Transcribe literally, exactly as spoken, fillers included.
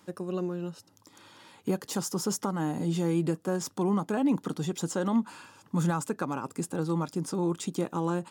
takovouhle možnost. Jak často se stane, že jdete spolu na trénink, protože přece jenom, možná jste kamarádky s Terezou Martincovou určitě, ale